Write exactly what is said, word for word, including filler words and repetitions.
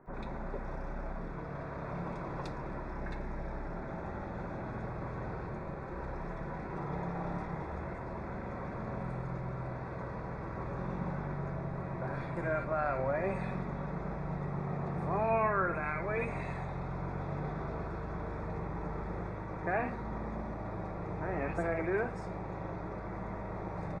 Back it up that way. Forward that way. Okay? Hey, you think I can do this?